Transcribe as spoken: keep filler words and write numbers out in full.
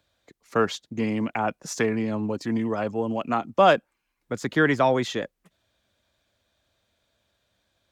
first game at the stadium with your new rival and whatnot. But but security's always shit.